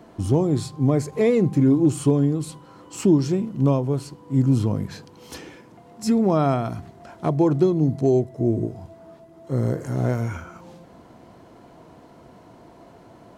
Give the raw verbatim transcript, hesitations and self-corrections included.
ilusões, mas entre os sonhos surgem novas ilusões. De uma, abordando um pouco uh, uh,